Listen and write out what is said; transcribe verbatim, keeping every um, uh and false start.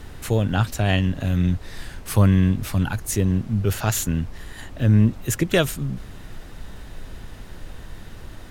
Vor- und Nachteilen ähm, von, von Aktien befassen. Ähm, es gibt ja